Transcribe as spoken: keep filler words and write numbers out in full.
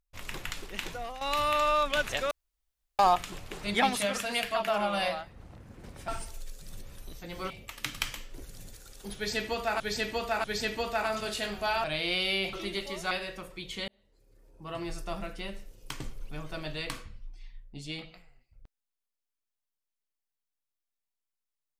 No, let's go! Ty piče, se mě potahali. Se nebudu... Úspěšně potahám, úspěšně potahám, úspěšně potahám do čempa. Prý, ty děti zajede, je to v píči. Budou mě za to hrotit. Vyholte mi dick. G G.